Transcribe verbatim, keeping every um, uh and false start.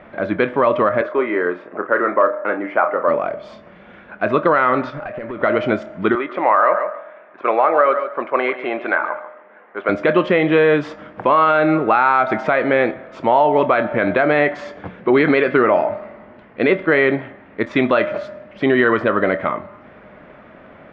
as we bid farewell to our high school years and prepare to embark on a new chapter of our lives. As I look around, I can't believe graduation is literally tomorrow. It's been a long road from twenty eighteen to now. There's been schedule changes, fun, laughs, excitement, small worldwide pandemics, but we have made it through it all. In eighth grade, it seemed like senior year was never going to come.